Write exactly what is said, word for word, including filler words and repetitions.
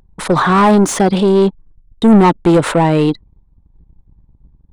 "Hind," said he, "do not be afraid."